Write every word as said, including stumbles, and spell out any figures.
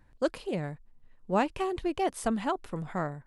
Look here, why can't we get some help from her?